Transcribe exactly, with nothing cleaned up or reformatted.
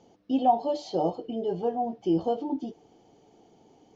Il en ressort une volonté revendiquée.